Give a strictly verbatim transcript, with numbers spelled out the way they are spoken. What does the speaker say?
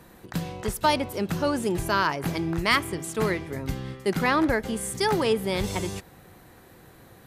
Despite its imposing size and massive storage room, the Crown Berkey still weighs in at a